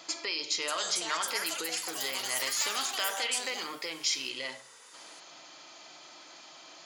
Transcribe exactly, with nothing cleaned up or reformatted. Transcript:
specie oggi note di questo genere sono state rinvenute in Cile.